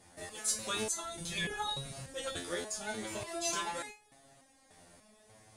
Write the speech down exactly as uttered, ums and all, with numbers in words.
It's playtime, Junior. They have a great time with all the children.